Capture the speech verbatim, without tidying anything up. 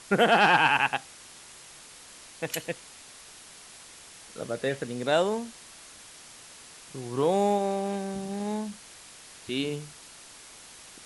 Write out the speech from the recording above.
La batalla de Stalingrado duró... Sí.